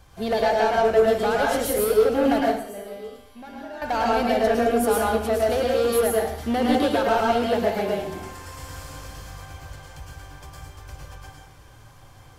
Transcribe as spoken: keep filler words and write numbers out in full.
लगातार हो रही बारिश से नदी में दर्जनों किसानों की फसलें नदी के बहाव में बह गई।